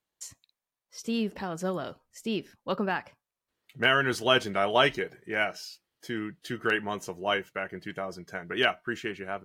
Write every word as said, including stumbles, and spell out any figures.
Steve Palazzolo. Steve, welcome back. Mariners legend. I like it. Yes. Two two great months of life back in two thousand ten. But yeah, appreciate you having me.